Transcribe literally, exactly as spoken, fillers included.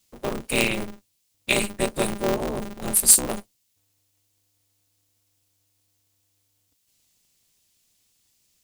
porque este, tengo una fisura.